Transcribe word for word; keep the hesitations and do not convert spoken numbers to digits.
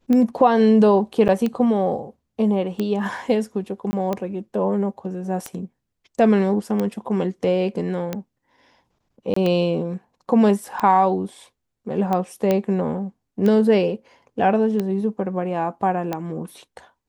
Mm, Cuando quiero así como energía, escucho como reggaetón o cosas así. También me gusta mucho como el techno, eh, como es house, el house techno. No sé, la verdad yo soy súper variada para la música.